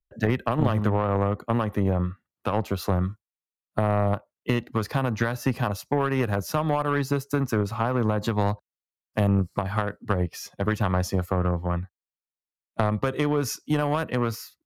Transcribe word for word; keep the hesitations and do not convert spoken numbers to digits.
date, unlike mm-hmm. the Royal Oak, unlike the um, the Ultra Slim. Uh, it was kind of dressy, kind of sporty. It had some water resistance. It was highly legible, and my heart breaks every time I see a photo of one. Um, but it was, you know what? It was